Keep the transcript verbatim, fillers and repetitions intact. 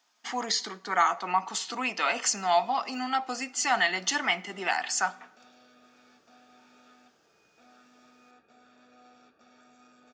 fu ristrutturato ma costruito ex novo in una posizione leggermente diversa.